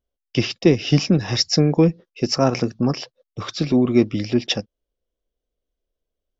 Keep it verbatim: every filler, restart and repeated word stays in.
Гэхдээ хил нь харьцангуй хязгаарлагдмал нөхцөл үүргээ биелүүлж чадна.